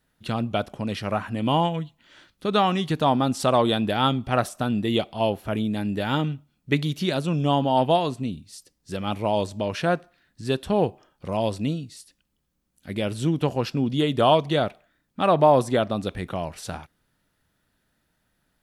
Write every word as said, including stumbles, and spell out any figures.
که آن بدکنش رهنمای، تو دانی که تا من سراینده ام، پرستنده آفریننده ام، بگیتی از اون نام آواز نیست، ز من راز باشد ز تو راز نیست. اگر زود و خوشنودی ای دادگر، مرا بازگردان ز پیکار سر.